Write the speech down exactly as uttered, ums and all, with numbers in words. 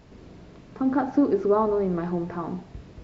Tonkatsu is well known in my hometown